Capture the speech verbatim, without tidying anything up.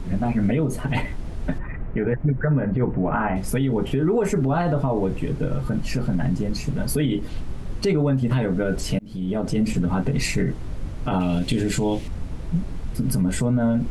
但是没有才，有的是根本就不爱。所以我觉得，如果是不爱的话，我觉得很是很难坚持的。所以这个问题它有个前提，要坚持的话得是，呃，就是说怎怎么说呢？